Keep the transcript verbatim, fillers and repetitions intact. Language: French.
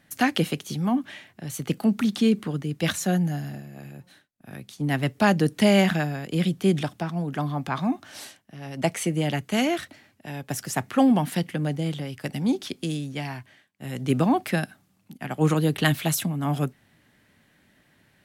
Qu'effectivement, euh, c'était compliqué pour des personnes euh, euh, qui n'avaient pas de terre euh, héritée de leurs parents ou de leurs grands-parents euh, d'accéder à la terre euh, parce que ça plombe en fait le modèle économique. Et il y a euh, des banques. Alors aujourd'hui, avec l'inflation, on en re...